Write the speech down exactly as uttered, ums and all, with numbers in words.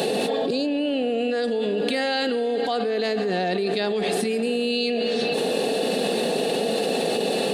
إنهم كانوا قبل ذلك محسنين